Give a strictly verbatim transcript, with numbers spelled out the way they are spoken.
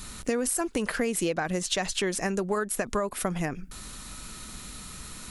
There was something crazy about his gestures and the words that broke from him.